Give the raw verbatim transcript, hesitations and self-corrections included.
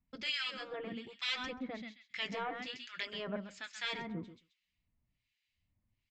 പൊതുയോഗങ്ങളിൽ ഉപാധ്യക്ഷൻ ഖജാൻജി തുടങ്ങിയവർ സംസാരിച്ചു.